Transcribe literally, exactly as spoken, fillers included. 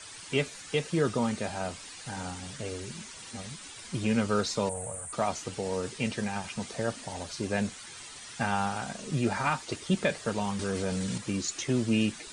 if if you're going to have uh, a you know, universal or across the board international tariff policy, then uh, you have to keep it for longer than these two week